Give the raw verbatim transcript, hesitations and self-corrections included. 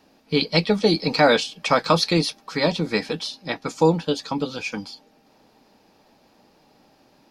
He actively encouraged Tchaikovsky's creative efforts and performed his compositions.